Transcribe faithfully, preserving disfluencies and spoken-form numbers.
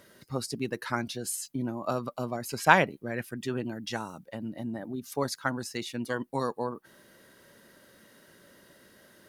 supposed to be the conscious, you know, of, of our society, right? If we're doing our job, and, and that we force conversations or, or, or